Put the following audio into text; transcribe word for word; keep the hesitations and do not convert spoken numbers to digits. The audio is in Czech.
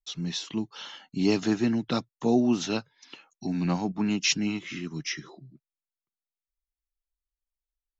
smyslu je vyvinuta pouze u mnohobuněčných živočichů.